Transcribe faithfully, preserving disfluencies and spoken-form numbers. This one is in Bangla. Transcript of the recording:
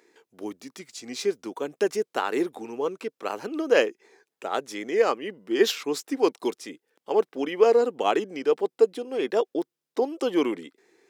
বৈদ্যুতিক জিনিসের দোকানটা যে তারের গুণমানকে প্রাধান্য দেয় তা জেনে আমি বেশ স্বস্তি বোধ করছি। আমার পরিবার আর বাড়ির নিরাপত্তার জন্য এটা অত্যন্ত জরুরি।